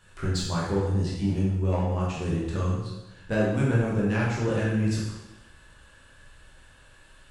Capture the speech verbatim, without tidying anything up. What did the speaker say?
Prince Michael, in his even, well-modulated tones, that women are the natural enemies of